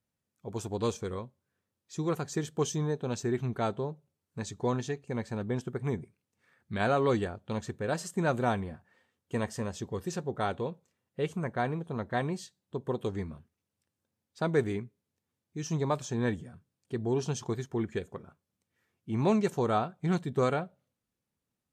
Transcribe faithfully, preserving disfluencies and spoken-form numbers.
όπως το ποδόσφαιρο, σίγουρα θα ξέρεις πώς είναι το να σε ρίχνουν κάτω, να σηκώνεσαι και να ξαναμπαίνεις στο παιχνίδι. Με άλλα λόγια, το να ξεπεράσεις την αδράνεια και να ξανασηκωθείς από κάτω έχει να κάνει με το να κάνεις το πρώτο βήμα. Σαν παιδί, ήσουν γεμάτος ενέργεια και μπορούσες να σηκωθείς πολύ πιο εύκολα. Η μόνη διαφορά είναι ότι τώρα